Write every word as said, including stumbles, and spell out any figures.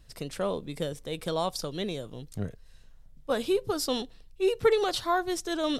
controlled because they kill off so many of them. Right. But he put some. He pretty much harvested them